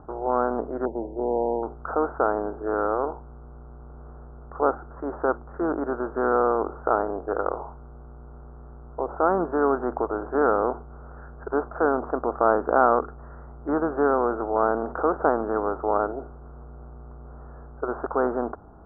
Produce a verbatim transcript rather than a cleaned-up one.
one e to the zero cosine zero plus c sub two e to the zero sine zero. Well, sine zero is equal to zero, so this term simplifies out. E to the zero is one, cosine zero is one, so this equation